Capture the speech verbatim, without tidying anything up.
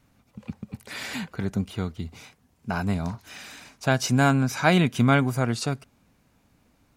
그랬던 기억이 나네요. 자, 지난 사 일 기말고사를 시작